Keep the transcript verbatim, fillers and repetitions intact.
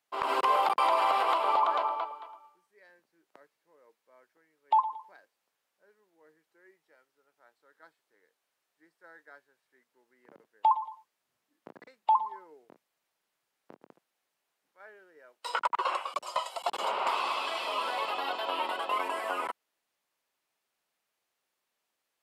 This is the end of our tutorial, but I'll join you later for quests. As a reward, here's thirty gems and a five star gacha ticket. three star gacha streak will be over. Thank you! Finally out.